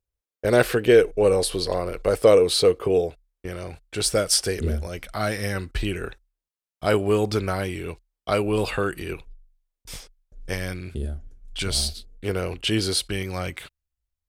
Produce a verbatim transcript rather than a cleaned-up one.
And I forget what else was on it, but I thought it was so cool. You know, just that statement, yeah. like, I am Peter. I will deny you. I will hurt you. And yeah. just, wow. you know, Jesus being like,